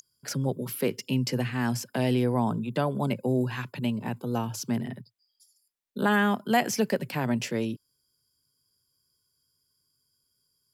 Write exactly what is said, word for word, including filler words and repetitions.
and what will fit into the house earlier on. You don't want it all happening at the last minute. Now, let's look at the cabinetry.